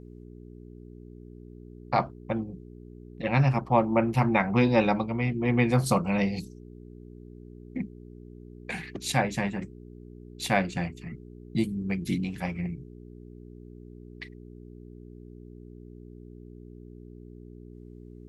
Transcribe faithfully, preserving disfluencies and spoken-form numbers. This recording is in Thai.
ครับมันอย่างนั้นนะครับพอมันทำหนังเพื่อเงินแล้วมันก็ไม่ไม่ไม่ต้องสนอะไรใช่ใช่ใช่ใช่ใช่ใช่ยิ่งเมืองจีนยิ่งใครกัน